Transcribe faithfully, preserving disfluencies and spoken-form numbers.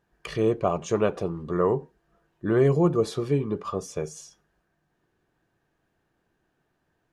Créé par Jonathan Blow, le héros doit sauver une princesse.